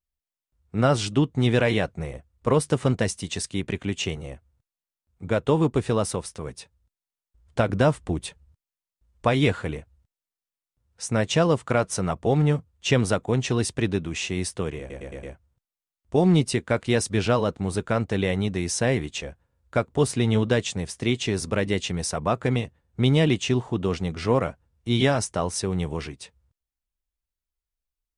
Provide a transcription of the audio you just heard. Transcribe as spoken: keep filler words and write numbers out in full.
Нас ждут невероятные, просто фантастические приключения. Готовы пофилософствовать? Тогда в путь. Поехали. Сначала вкратце напомню, чем закончилась предыдущая история. Помните, как я сбежал от музыканта Леонида Исаевича, как после неудачной встречи с бродячими собаками меня лечил художник Жора, и я остался у него жить.